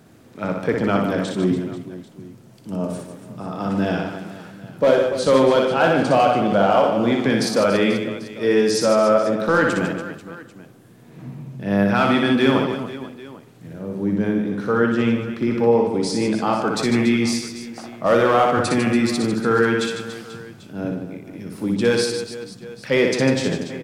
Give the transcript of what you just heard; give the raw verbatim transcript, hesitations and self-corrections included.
uh, picking up next week uh, on that. But so what I've been talking about, and we've been studying, is uh, encouragement. And how have you been doing? You know, have we been encouraging people? Have we seen opportunities? Are there opportunities to encourage? Uh, if we just pay attention